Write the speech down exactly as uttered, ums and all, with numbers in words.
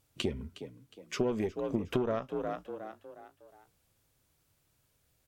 Człowiek, kultura,